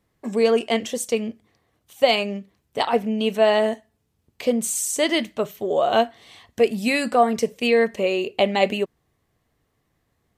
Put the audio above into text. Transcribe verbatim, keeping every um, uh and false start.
really interesting thing that I've never considered before, but you going to therapy and maybe you're